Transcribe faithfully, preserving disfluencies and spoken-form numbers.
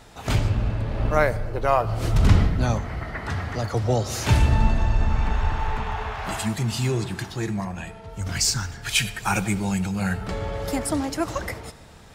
Right, like a dog. No, like a wolf. If you can heal, you could play tomorrow night. You're my son, but you've got to be willing to learn. Cancel my two o'clock.